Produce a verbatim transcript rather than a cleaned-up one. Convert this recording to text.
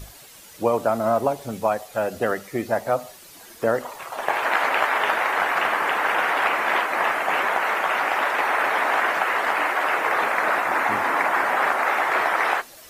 Well done, and I'd like to invite uh, Derek Cusack up. Derek.